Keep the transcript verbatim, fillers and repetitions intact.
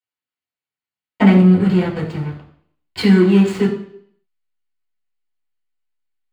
하나님 우리 아버지, 주 예수